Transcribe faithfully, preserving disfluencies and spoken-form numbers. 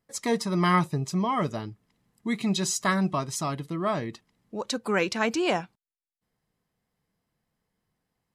Let's go to the marathon tomorrow then. We can just stand by the side of the road. What a great idea!